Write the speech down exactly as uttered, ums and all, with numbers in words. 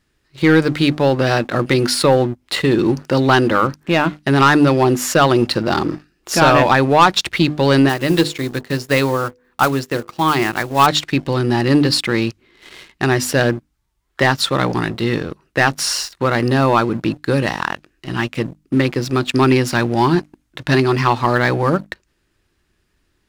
Here are the people that are being sold to, the lender. Yeah. And then I'm the one selling to them. Got so it. I watched people in that industry because they were, I was their client. I watched people in that industry and I said, that's what I want to do. That's what I know I would be good at. And I could make as much money as I want, depending on how hard I worked.